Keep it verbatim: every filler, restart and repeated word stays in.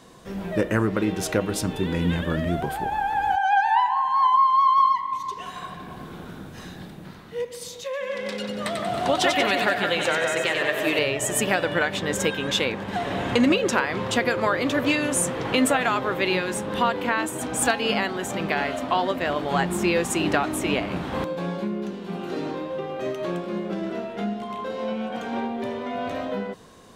that everybody discovers something they never knew before. We'll check in with Hercules Artists again in a few days to see how the production is taking shape. In the meantime, check out more interviews, inside opera videos, podcasts, study and listening guides, all available at C O C dot C A.